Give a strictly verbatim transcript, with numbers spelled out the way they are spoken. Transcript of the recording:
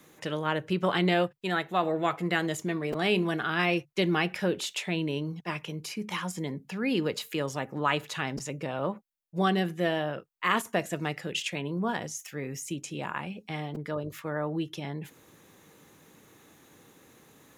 A lot of people I know, you know, like while we're walking down this memory lane, when I did my coach training back in two thousand three, which feels like lifetimes ago, one of the aspects of my coach training was through C T I and going for a weekend.